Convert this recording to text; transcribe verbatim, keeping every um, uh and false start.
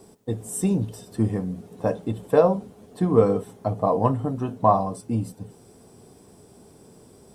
It seemed to him that it fell to earth about one hundred miles east.